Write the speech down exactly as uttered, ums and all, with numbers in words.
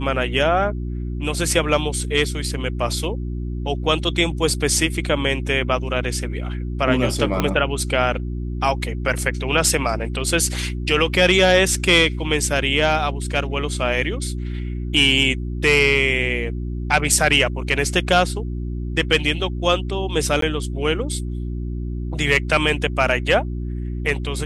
Batman allá. No sé si hablamos eso y se me pasó. ¿O cuánto tiempo específicamente va a durar ese viaje? Para yo Una entonces semana. comenzar a buscar. Ah, ok, perfecto, una semana. Entonces, yo lo que haría es que comenzaría a buscar vuelos aéreos y te avisaría, porque en este caso, dependiendo cuánto me salen los vuelos directamente para allá, entonces